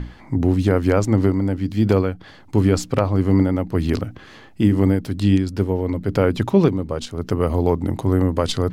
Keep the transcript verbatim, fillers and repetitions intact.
Був я в'язним, ви мене відвідали, був я спраглий, ви мене напоїли. І вони тоді здивовано питають, і коли ми бачили тебе голодним, коли ми бачили